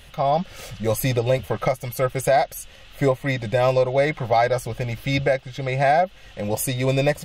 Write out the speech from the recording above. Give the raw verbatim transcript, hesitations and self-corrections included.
com. You'll see the link for custom Surface apps. Feel free to download away, provide us with any feedback that you may have, and we'll see you in the next